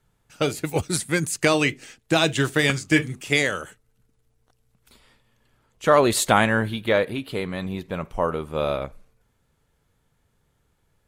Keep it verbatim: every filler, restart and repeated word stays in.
Because if it was Vince Scully, Dodger fans didn't care. Charlie Steiner, he got he came in. He's been a part of uh,